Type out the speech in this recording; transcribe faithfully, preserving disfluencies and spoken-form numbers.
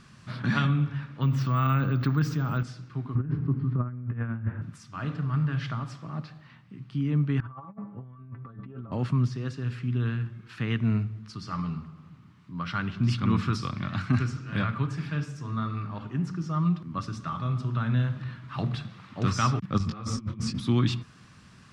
ähm, und zwar, du bist ja als Prokurist sozusagen der zweite Mann der Staatsrat GmbH und bei dir laufen sehr, sehr viele Fäden zusammen. Wahrscheinlich nicht nur fürs, sagen, ja. fürs ja. Rákóczi-Fest, sondern auch insgesamt. Was ist da dann so deine Hauptaufgabe? Das, also das ist im Prinzip so, ich